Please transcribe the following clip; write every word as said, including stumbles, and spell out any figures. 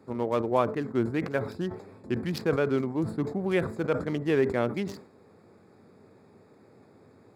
On aura droit à quelques éclaircies. Et puis ça va de nouveau se couvrir cet après-midi avec un risque